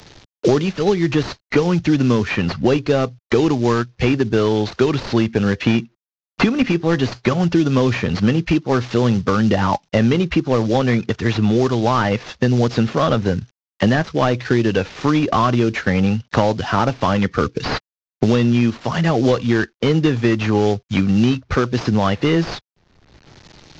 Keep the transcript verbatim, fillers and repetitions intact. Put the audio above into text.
Or do you feel you're just going through the motions? Wake up, go to work, pay the bills, go to sleep, and repeat. Too many people are just going through the motions. Many people are feeling burned out, and many people are wondering if there's more to life than what's in front of them. And that's why I created a free audio training called How to Find Your Purpose. When you find out what your individual, unique purpose in life is,